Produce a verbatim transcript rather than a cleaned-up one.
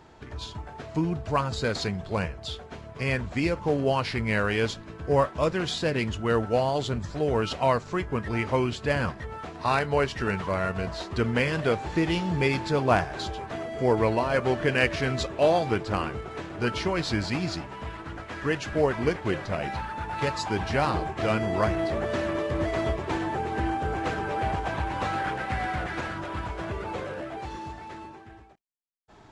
food processing plants, and vehicle washing areas or other settings where walls and floors are frequently hosed down. High moisture environments demand a fitting made to last. For reliable connections all the time, the choice is easy. Bridgeport Liquid-Tite gets the job done right.